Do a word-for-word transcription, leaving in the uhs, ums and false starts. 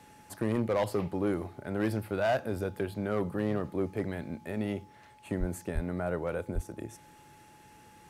green, but also blue. And the reason for that is that there's no green or blue pigment in any human skin, no matter what ethnicities.